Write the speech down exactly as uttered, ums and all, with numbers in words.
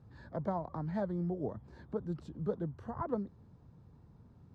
about um, having more. But the, but the problem